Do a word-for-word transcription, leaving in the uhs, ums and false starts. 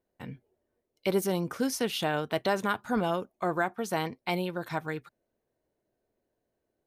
It is an inclusive show that does not promote or represent any recovery.